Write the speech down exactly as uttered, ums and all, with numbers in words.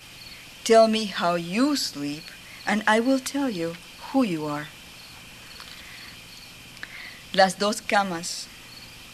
Tell me how you sleep, and I will tell you who you are. Las dos camas